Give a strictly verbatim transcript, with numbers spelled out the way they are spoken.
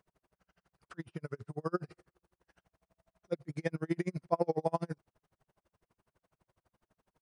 preaching of His Word. Let's begin reading. Follow along.